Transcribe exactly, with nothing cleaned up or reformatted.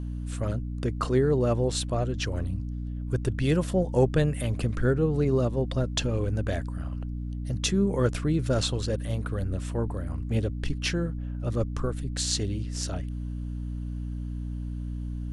front, the clear level spotted joining, with the beautiful open and comparatively level plateau in the background, and two or three vessels at anchor in the foreground made a picture of a perfect city site.